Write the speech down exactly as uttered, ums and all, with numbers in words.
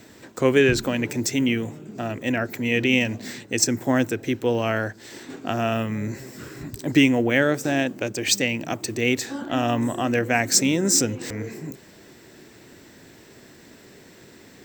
COVID is going to continue um, in our community, and it's important that people are um, being aware of that, that they're staying up to date um, on their vaccines. And